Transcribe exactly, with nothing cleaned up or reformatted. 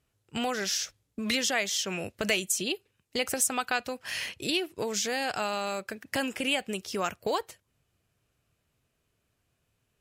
можешь к ближайшему подойти электросамокату, и уже э, конкретный ку ар код